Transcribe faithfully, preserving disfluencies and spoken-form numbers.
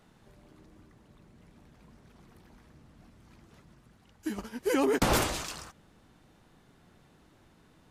や、やめ